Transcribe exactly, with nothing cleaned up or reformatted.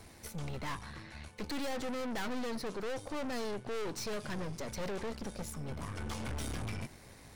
있습니다. 빅토리아주는 나흘 연속으로 코로나십구 지역 감염자 제로를 기록했습니다.